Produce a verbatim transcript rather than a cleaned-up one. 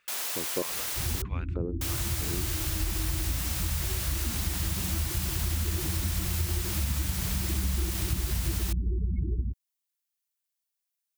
My father, Quiet Valentine.